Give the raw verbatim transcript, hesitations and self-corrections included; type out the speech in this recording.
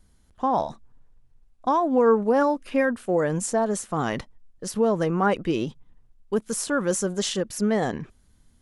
Paul. All were well cared for and satisfied, as well they might be, with the service of the ship's men.